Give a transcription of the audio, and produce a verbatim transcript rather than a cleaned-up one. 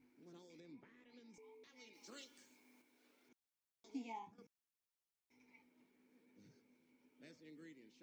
with all them vitamins. I mean, drink. Yeah. That's the ingredient.